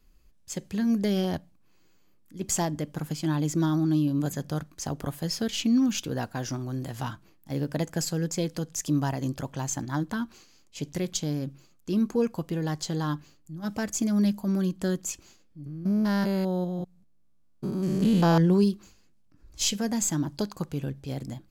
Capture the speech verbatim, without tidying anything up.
Se plâng de lipsa de profesionalism a unui învățător sau profesor și nu știu dacă ajung undeva. Adică cred că soluția e tot schimbarea dintr-o clasă în alta și trece timpul, copilul acela nu aparține unei comunități, nu are o lui și vă dați seama, tot copilul pierde.